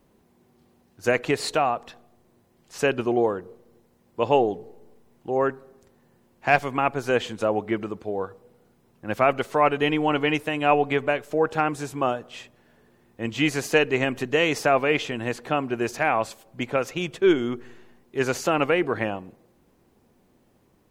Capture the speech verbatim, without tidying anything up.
Zacchaeus stopped, said to the Lord, Behold, Lord, half of my possessions I will give to the poor. And if I've defrauded anyone of anything, I will give back four times as much. And Jesus said to him, Today salvation has come to this house, because he too is a son of Abraham.